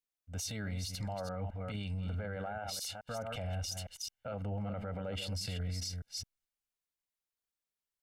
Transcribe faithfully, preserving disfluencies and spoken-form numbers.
the series tomorrow being the very last broadcast of the Woman of Revelation series.